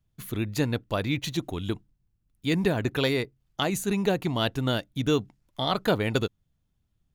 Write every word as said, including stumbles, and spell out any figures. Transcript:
Fridge എന്നെ പരീക്ഷിച്ചു കൊല്ലും. എന്റെ അടുക്കളയെ ഐസ് റിങ്കാക്കി മാറ്റുന്ന ഇത് ആർക്കാ വേണ്ടത്?